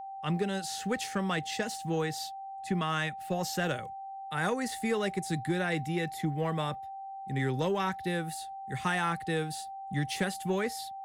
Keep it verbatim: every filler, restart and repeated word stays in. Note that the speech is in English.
I'm going to switch from my chest voice to my falsetto. I always feel like it's a good idea to warm up, you know, your low octaves, your high octaves, your chest voice,